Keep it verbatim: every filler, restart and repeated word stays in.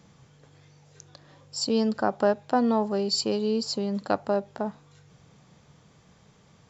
свинка пеппа новые серии свинка пеппа